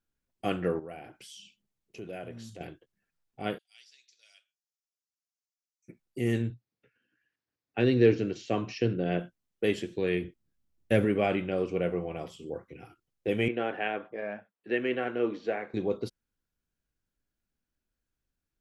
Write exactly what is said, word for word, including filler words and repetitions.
under wraps to that mm. extent. I, I think that in, I think there's an assumption that basically everybody knows what everyone else is working on. They may not have, yeah. they may not know exactly what the